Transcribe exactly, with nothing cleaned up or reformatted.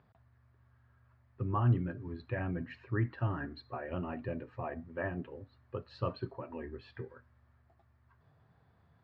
The monument was damaged three times by unidentified vandals but subsequently restored.